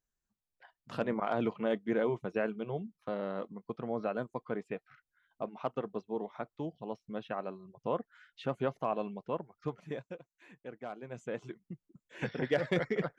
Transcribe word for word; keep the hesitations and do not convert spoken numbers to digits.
اتخانق مع اهله خناقه كبيره قوي، فزعل منهم، فمن كتر ما هو زعلان فكر يسافر. اما حضر الباسبور وحاجته خلاص ماشي على المطار، شاف يافطة على المطار مكتوب لي ارجع لنا سالم. رجع.